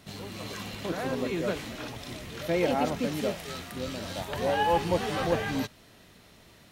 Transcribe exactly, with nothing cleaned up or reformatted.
Fehér hármas annyira jönnek rá. Ott most, most